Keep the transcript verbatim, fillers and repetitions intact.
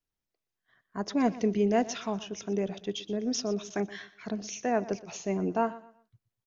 Азгүй амьтан би найзынхаа оршуулган дээр очиж нулимс унагсан харамсалтай явдал болсон юм даа.